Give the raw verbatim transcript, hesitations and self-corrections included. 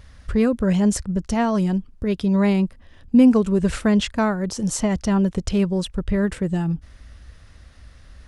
Preobrazhensk battalion, breaking rank, mingled with the French guards and sat down at the tables prepared for them.